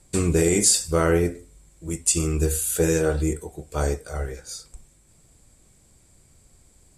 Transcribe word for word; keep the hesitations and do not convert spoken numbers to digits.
Election dates varied within the federally occupied areas.